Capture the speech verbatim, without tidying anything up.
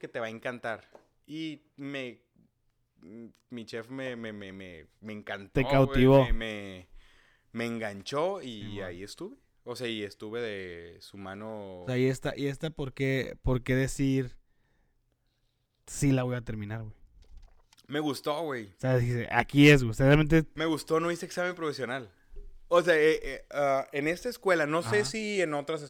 que te va a encantar. Y me... Mi chef me, me, me, me, me encantó. Te cautivó. Güey, me, me, me enganchó y sí, ahí estuve. O sea, y estuve de su mano... O sea, y esta, y esta ¿por qué, por qué decir... Sí la voy a terminar, güey? Me gustó, güey. O sea, dice, aquí es, güey. O sea, realmente... Me gustó, no hice examen profesional. O sea, eh, eh, uh, en esta escuela, no Ajá. sé si en otras